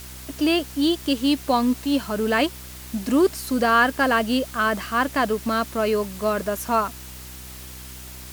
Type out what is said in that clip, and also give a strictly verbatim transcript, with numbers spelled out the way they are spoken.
लेखकले यी केही पङ्क्तिहरूलाई द्रुत सुधारका लागि आधारका रूपमा प्रयोग गर्दछ।